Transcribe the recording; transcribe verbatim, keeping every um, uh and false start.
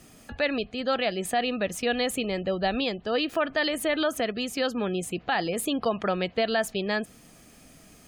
Ha permitido realizar inversiones sin endeudamiento y fortalecer los servicios municipales sin comprometer las finanzas.